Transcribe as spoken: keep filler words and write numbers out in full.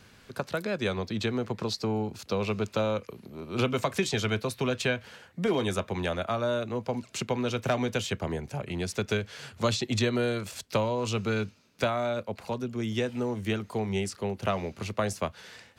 Taka tragedia. No, idziemy po prostu w to, żeby, ta, żeby faktycznie, żeby to stulecie było niezapomniane, ale no, pom- przypomnę, że traumy też się pamięta i niestety właśnie idziemy w to, żeby te obchody były jedną wielką miejską traumą. Proszę Państwa,